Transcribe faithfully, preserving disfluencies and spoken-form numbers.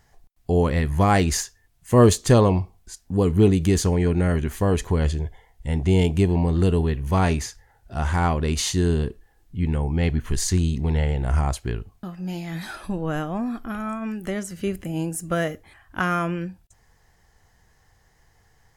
or advice, first tell them what really gets on your nerves, the first question, and then give them a little advice of how they should, you know, maybe proceed when they're in the hospital. Oh man, well, um, there's a few things, but um,